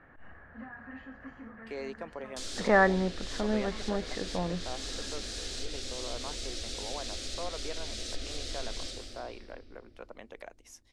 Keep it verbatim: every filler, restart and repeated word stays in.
Que dedican, por ejemplo, Реальные pацаны, восьмой сезон. Y todo lo demás que dicen como, bueno, todos los viernes en esta clínica la consulta y el tratamiento es gratis.